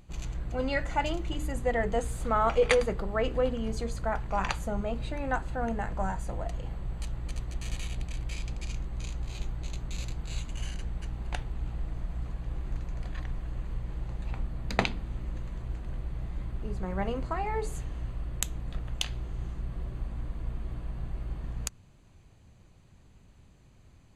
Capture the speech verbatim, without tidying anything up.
When you're cutting pieces that are this small, it is a great way to use your scrap glass, so make sure you're not throwing that glass away. Use my running pliers.